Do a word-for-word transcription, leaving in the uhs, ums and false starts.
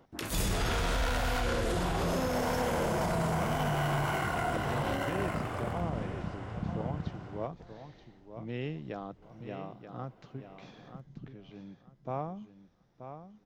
Mais il y a un, y a un truc, un truc que j'aime pas.